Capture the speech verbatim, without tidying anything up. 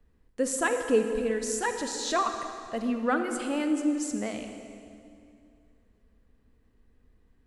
The sight gave Peter such a shock that he wrung his hands in dismay.